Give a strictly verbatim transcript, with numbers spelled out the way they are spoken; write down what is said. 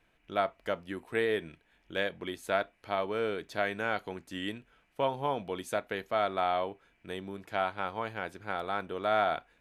ลับกับยูเครนและบริษัท Power China ของจีนฟ้องร้องบริษัทไฟฟ้าลาวในมูลค่าห้าร้อยห้าสิบห้าล้านดอลลาร์